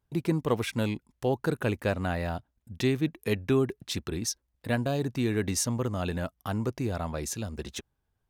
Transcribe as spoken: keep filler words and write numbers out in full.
American professional Pokker കളിക്കാരനായ David Edward ചിപ്രീസ് രണ്ടായിരത്തിയേഴ് December നാലിന് അമ്പത്തിയാറാം വയസ്സിൽ അന്തരിച്ചു.